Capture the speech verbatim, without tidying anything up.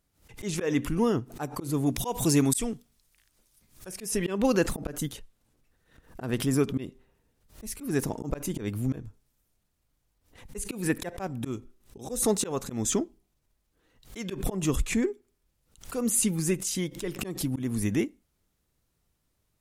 Et je vais aller plus loin, à cause de vos propres émotions. Parce que c'est bien beau d'être empathique avec les autres, mais est-ce que vous êtes empathique avec vous-même ? Est-ce que vous êtes capable de ressentir votre émotion et de prendre du recul, comme si vous étiez quelqu'un qui voulait vous aider,